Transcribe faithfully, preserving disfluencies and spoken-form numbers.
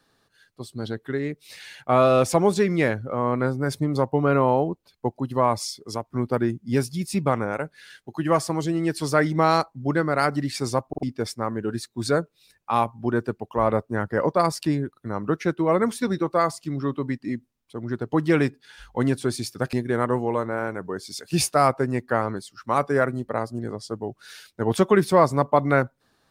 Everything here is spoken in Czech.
To jsme řekli. Samozřejmě nesmím zapomenout, pokud vás zapnu tady jezdící banner, pokud vás samozřejmě něco zajímá, budeme rádi, když se zapojíte s námi do diskuze a budete pokládat nějaké otázky k nám do chatu, ale nemusí to být otázky, můžou to být i, se můžete podělit o něco, jestli jste tak někde na dovolené, nebo jestli se chystáte někam, jestli už máte jarní prázdniny za sebou, nebo cokoliv, co vás napadne,